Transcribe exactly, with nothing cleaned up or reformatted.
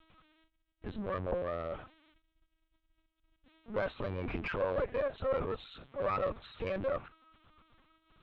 his normal uh, wrestling and control like that. So it was a lot of stand-up.